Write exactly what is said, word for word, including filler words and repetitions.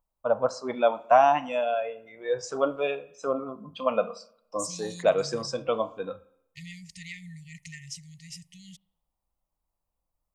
para poder subir la montaña y se vuelve, se vuelve mucho más latoso. Entonces, Sí, claro, ese es un claro. centro completo. A mí me gustaría un lugar claro, así como tú dices tú,